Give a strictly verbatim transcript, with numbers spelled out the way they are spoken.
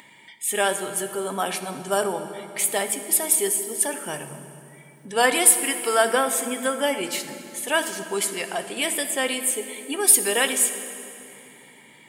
Сразу за Колымажным двором, кстати, по соседству с Архаровым. Дворец предполагался недолговечным. Сразу же после отъезда царицы его собирались